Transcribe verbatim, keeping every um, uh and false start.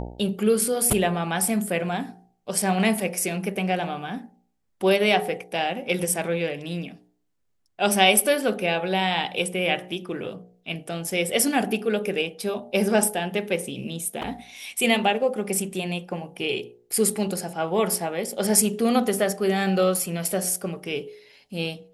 Incluso si la mamá se enferma, o sea, una infección que tenga la mamá, puede afectar el desarrollo del niño. O sea, esto es lo que habla este artículo. Entonces, es un artículo que de hecho es bastante pesimista. Sin embargo, creo que sí tiene como que sus puntos a favor, ¿sabes? O sea, si tú no te estás cuidando, si no estás como que eh,